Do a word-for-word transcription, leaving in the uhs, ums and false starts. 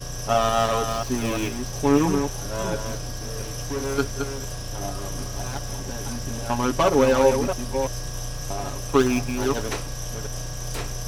Uh, let's see, Plume, uh, Twitter, uh, app that you can download. By the way, all of these are uh, free here.